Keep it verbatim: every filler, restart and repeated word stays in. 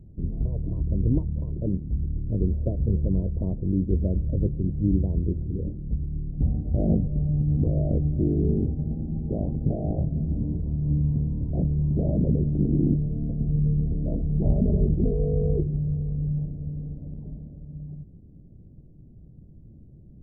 Has happened, must happen. I've been searching for my part in these events ever since we landed here. Have mercy, Doctor. Exterminate me. Exterminate me.